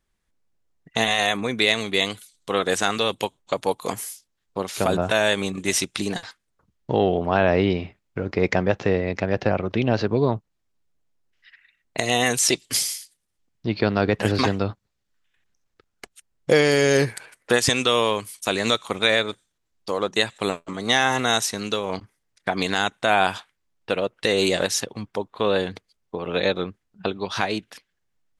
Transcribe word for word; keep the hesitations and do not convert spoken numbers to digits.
Eh, muy bien, muy bien. Progresando poco a poco por ¿Qué onda? falta de mi disciplina. Uh, mal ahí. ¿Pero que cambiaste, cambiaste la rutina hace poco? Eh, sí, ¿Y qué onda? ¿Qué estás es más. haciendo? Eh, estoy haciendo, saliendo a correr todos los días por la mañana, haciendo caminata, trote y a veces un poco de correr algo height.